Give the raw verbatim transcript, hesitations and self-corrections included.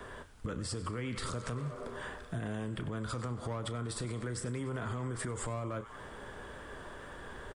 But this is a great khatam, and when khatam Khwajagan is taking place, then even at home if you're far, like